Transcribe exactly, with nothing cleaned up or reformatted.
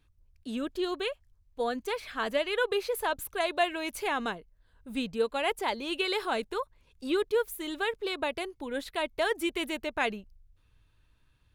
ইউটিউবে পঞ্চাশ হাজারেরও বেশি সাবস্ক্রাইবার রয়েছে আমার। ভিডিও করা চালিয়ে গেলে হয়তো ইউটিউব সিলভার প্লে বাটন পুরস্কারটাও জিতে যেতে পারি।